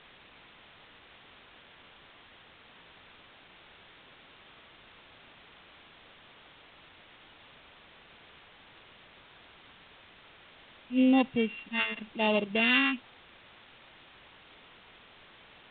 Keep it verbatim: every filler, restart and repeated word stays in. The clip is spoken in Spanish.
No, pues la verdad